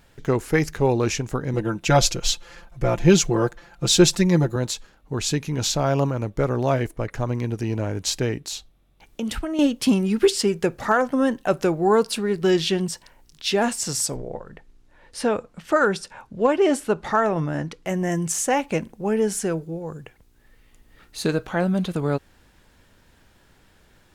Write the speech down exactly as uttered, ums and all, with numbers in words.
Mexico Faith Coalition for Immigrant Justice about his work assisting immigrants who are seeking asylum and a better life by coming into the United States. In twenty eighteen, you received the Parliament of the World's Religions Justice Award. So first, what is the Parliament? And then second, what is the award? So the Parliament of the World